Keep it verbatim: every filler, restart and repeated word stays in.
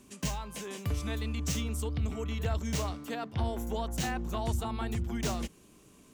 Wahnsinn, schnell in die Jeans und ein Hoodie darüber. Cap auf WhatsApp, raus an meine Brüder.